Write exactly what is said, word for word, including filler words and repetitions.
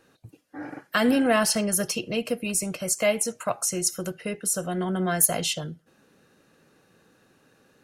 Onion routing is a technique of using cascades of proxies for the purpose of anonymization.